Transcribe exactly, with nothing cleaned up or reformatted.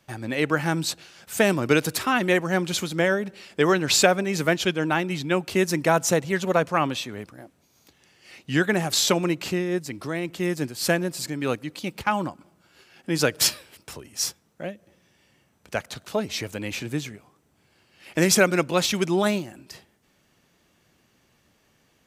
and Abraham's family. But at the time, Abraham just was married. They were in their seventies, eventually their nineties, no kids. And God said, here's what I promise you, Abraham. You're going to have so many kids and grandkids and descendants. It's going to be like, you can't count them. And he's like, please, right? But that took place. You have the nation of Israel. And he said, I'm going to bless you with land.